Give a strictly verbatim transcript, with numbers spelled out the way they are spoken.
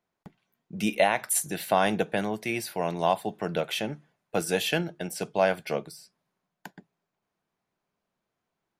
The Acts define the penalties for unlawful production, possession and supply of drugs.